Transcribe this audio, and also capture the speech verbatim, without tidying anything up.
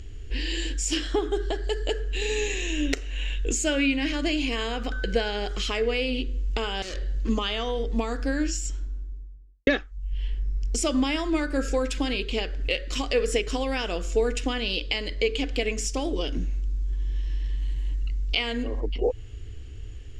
So, so you know how they have the highway uh, mile markers? Yeah. So mile marker four twenty kept, it, it would say Colorado four twenty, and it kept getting stolen. And, oh, boy.